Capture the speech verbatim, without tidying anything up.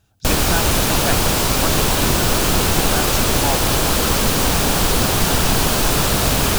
diễn ra trong bối cảnh quan hệ chính trị Việt Nam Singapore.